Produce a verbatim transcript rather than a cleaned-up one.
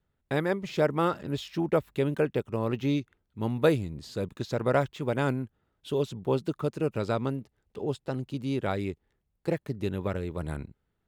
M M Sharma انسٹی ٹیوٹ of chemical technology, Mumbai ہٕنٛدۍ سٲبقہٕ سربراہ چھِ وَنان سُہ اوس بوزنہٕ خٲطرٕ رضامند تہٕ اوس تنقیٖدی رائے کرٛیٚکھ دِنہٕ ورٲے ونان۔